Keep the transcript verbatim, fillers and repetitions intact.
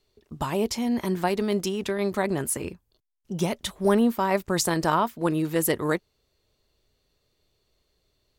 biotin, and vitamin D during pregnancy. Get twenty-five percent off when you visit Rich.